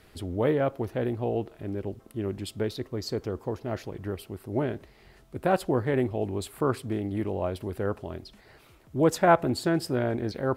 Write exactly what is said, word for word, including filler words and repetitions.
It's way up with heading hold, and it'll, you know, just basically sit there. Of course, naturally it drifts with the wind, but that's where heading hold was first being utilized with airplanes. What's happened since then is airplanes